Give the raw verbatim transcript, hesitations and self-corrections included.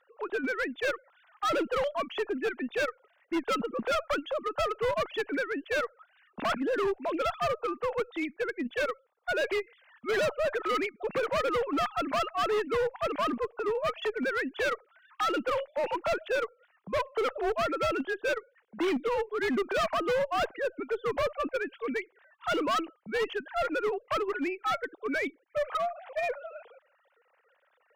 Podzielny węgiel, ale zdrowo przychodzi węgiel. I co to to pan co to to przychodzi węgiel. Magneru mangala harto to odcite węgiel. అలాగే విలాసాగరంలోని ఉపరివాడలో ఉన్న హనుమాన్ ఆలయంలో హనుమాన్ భక్తులు అభిషేకం నిర్వహించారు. అనంతరం హోమం కాల్చారు. భక్తులకు అన్నదానం చేశారు. దీంతో రెండు గ్రామాల్లో ఆధ్యాత్మిక శోభ సంతరించుకుంది. హనుమాన్ వేషధారణలు పలువురిని ఆకట్టుకున్నాయి.